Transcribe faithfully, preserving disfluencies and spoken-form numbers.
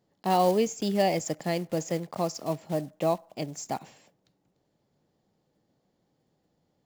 I always see her as a kind person cause of her dog and stuff